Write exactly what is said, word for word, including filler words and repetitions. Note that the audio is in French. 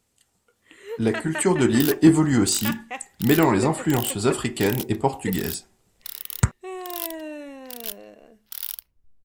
La culture de l'île évolue aussi, mêlant les influences africaines et portugaises.